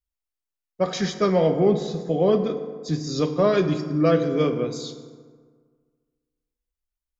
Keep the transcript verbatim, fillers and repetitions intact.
Taqcict tameɣbunt teffeɣ-d seg tzeqqa ideg tella akked baba-s.